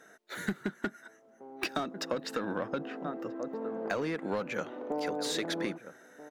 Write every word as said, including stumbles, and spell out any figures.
Can't touch the Raj. Can't touch the Elliot Rodger killed six people.